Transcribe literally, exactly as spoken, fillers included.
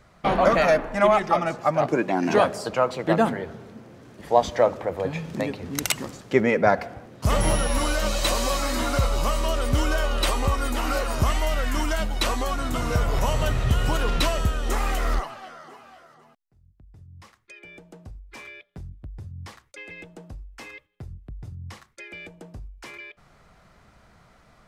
Okay. okay. You know what? I'm gonna I'm gonna put it down now. Drugs. The drugs are done, done for you. You've lost drug privilege. Okay. Thank you. you. you Give me it back.